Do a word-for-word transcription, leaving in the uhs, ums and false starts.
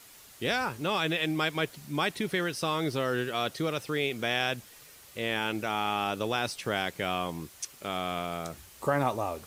Yeah, no, and and my my, my two favorite songs are uh, Two Out of Three Ain't Bad, and uh, the last track, um, uh, Crying Out Loud.